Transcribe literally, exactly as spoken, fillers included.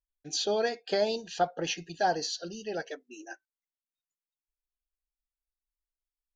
L'ascensore Kane fa precipitare e salire la cabina.